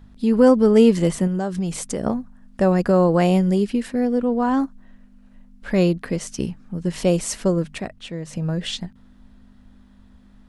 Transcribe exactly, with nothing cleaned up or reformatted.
You will believe this and love me still, though I go away and leave you for a little while?" prayed Christie, with a face full of treacherous emotion.